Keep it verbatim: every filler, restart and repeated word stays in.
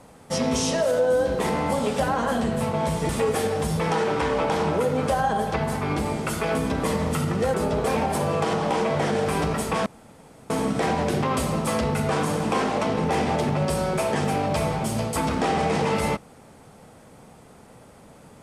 You should when you got it. When you got it, never.